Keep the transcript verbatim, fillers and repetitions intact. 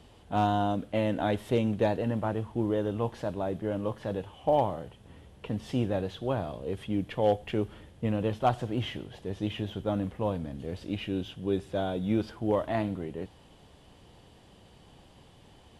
Um, and I think that anybody who really looks at Liberia and looks at it hard can see that as well. If you talk to, you know, there's lots of issues. There's issues with unemployment. There's issues with uh, youth who are angry. There's